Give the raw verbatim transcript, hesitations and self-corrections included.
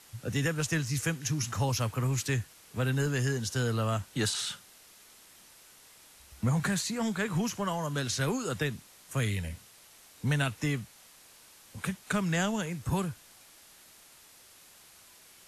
Og det er dem, der stiller de fem tusind kors op, kan du huske det? Var det nede ved Hedensted, eller hvad? Yes. Men hun kan sige, at hun kan ikke huske, hvornår hun har meldt sig ud af den forening. Men at det... Hun kan ikke komme nærmere ind på det.